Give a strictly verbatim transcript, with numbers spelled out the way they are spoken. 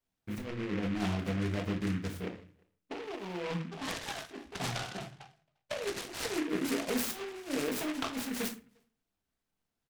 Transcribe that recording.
funnier now than we've ever been before. Oh.